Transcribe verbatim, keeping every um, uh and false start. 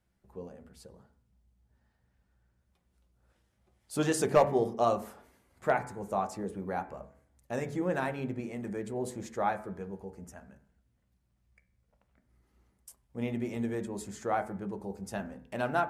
Aquila and Priscilla. So just a couple of practical thoughts here as we wrap up. I think you and I need to be individuals who strive for biblical contentment. We need to be individuals who strive for biblical contentment. And I'm not